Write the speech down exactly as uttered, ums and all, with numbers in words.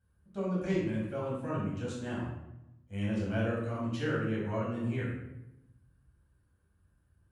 It's on the pavement and fell in front of me just now, and as a matter of common charity, I brought him in here.